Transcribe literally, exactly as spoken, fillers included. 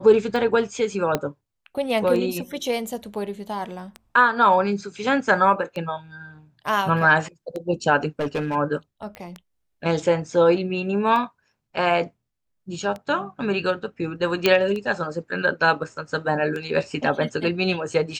puoi rifiutare qualsiasi voto. Quindi anche Puoi... un'insufficienza tu puoi rifiutarla. Ah no, un'insufficienza no, perché non, Ah, ok, non è stato bocciato in qualche modo. ok. Nel senso, il minimo è diciotto? Non mi ricordo più, devo dire la verità, sono sempre andata abbastanza bene all'università, penso che il minimo sia